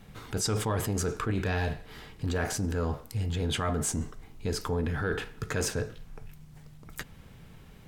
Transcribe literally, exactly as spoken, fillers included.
But so far, things look pretty bad in Jacksonville, and James Robinson is going to hurt because of it.